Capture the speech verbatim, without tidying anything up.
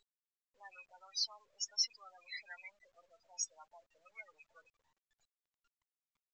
La nuca dorsal está situada ligeramente por detrás de la parte media del cuerpo.